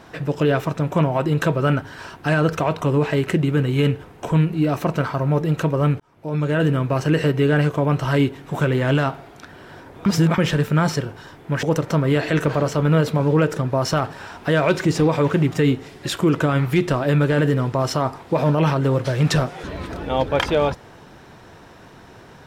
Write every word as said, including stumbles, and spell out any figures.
boqol iyo afartan kun oo cod in ka badan ayaa dadka codkooda waxay ka dhibanayeen kun iyo afartan xarumood in ka badan oo magaalada Mombasa lixda deegaan ay ka kooban tahay ku kala yaala Masjid Maxamed Sharif Naasir mashruuc tartamaya xilka barasaminimada ismaamul goboleedka Mombasa ayaa codkiisa waxa uu ka dhibtay iskuulka Mvita ee magaalada Mombasa waxaana la hadlay warbaahinta